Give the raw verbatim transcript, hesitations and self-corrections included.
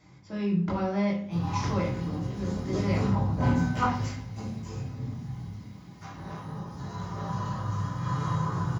So you boil it and you throw it at people. It's literally like popcorn. But